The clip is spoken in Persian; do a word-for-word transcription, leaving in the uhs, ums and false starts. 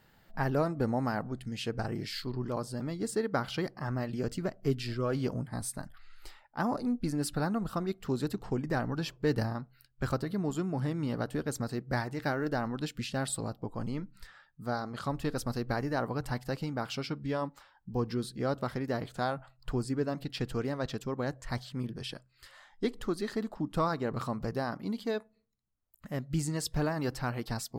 الان به ما مربوط میشه برای شروع لازمه یه سری بخشای عملیاتی و اجرایی اون هستن. اما این بیزنس پلن رو میخوام یک توضیحات کلی در موردش بدم به خاطر که موضوع مهمیه و توی قسمت‌های بعدی قراره در موردش بیشتر صحبت بکنیم و میخوام توی قسمت‌های بعدی در واقع تک تک این بخشاشو بیام با جزئیات و خیلی دقیق‌تر توضیح بدم که چطوری هم و چطور باید تکمیل بشه. یک توضیح خیلی کوتاه اگر بخوام بدم اینه که بیزنس پلن یا طرح کسب و